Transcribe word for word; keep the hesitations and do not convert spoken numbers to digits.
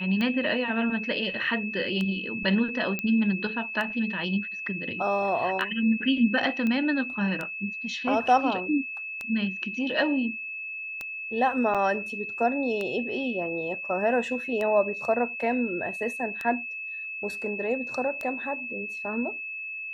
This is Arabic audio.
يعني نادر قوي عبال ما تلاقي حد يعني بنوتة او اتنين من الدفعة بتاعتي متعينين في اسكندرية. اه اه على النقيض بقى تماما القاهرة اه مستشفيات كتير طبعا. قوي، ناس كتير قوي. لا، ما انتي بتقارني ايه بايه؟ يعني القاهرة شوفي هو بيتخرج كام اساسا حد، واسكندرية بتخرج كام حد، انتي فاهمة؟